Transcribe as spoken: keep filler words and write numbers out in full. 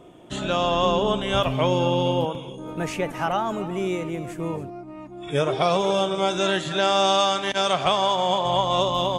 شلون يرحون مشية حرام بليل يمشون يرحون ما ادري شلون يرحون